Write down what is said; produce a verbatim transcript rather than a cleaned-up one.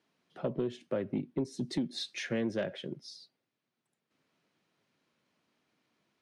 Published by the Institute's Transactions.